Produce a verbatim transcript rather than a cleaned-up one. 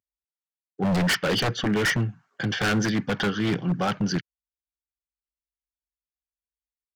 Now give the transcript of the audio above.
Um den Speicher zu löschen, entfernen Sie die Batterie und warten Sie